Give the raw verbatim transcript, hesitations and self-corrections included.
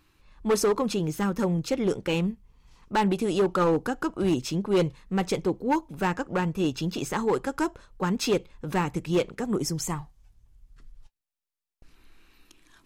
Một số công trình giao thông chất lượng kém. Ban Bí thư yêu cầu các cấp ủy chính quyền, Mặt trận Tổ quốc và các đoàn thể chính trị xã hội các cấp quán triệt và thực hiện các nội dung sau.